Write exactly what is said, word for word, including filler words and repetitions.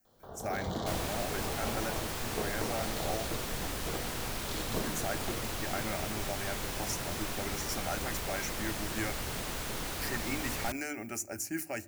sein kann. Ja? Also ich kann relativ gut vorhersagen, auch wie viel Zeit wird die eine oder andere Variante kosten. Also ich glaube, das ist ein Alltagsbeispiel, wo wir schon ähnlich handeln und das als hilfreich